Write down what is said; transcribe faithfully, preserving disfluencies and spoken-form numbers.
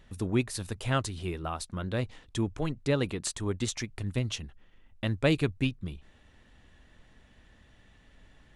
of the Whigs of the county here last Monday to appoint delegates to a district convention, and Baker beat me.